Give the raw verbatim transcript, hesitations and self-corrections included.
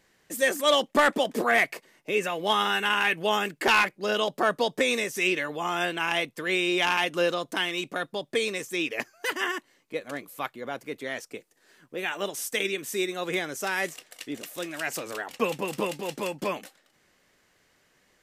It's this little purple prick. He's a one-eyed, one-cocked little purple penis eater. One-eyed, three-eyed little tiny purple penis eater. Get in the ring, fuck, you're about to get your ass kicked. We got little stadium seating over here on the sides. You can fling the wrestlers around. Boom, boom, boom, boom, boom, boom.